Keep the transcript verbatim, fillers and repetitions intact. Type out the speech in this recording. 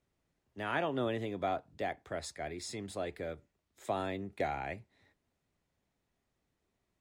Now, I don't know anything about Dak Prescott. He seems like a fine guy.